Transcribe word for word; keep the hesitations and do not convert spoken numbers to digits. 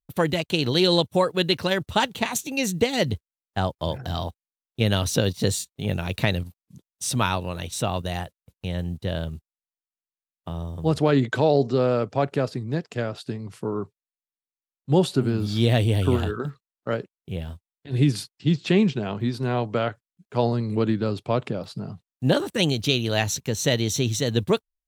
For a decade, Leo Laporte would declare podcasting is dead. L O L. You know, so it's just, you know, I kind of smiled when I saw that. And, um, um well, that's why he called uh, podcasting netcasting for most of his yeah, yeah, career. Yeah. Right. Yeah. And he's, he's changed now. He's now back calling what he does podcast now. Another thing that J D Lassica said is he said the Brook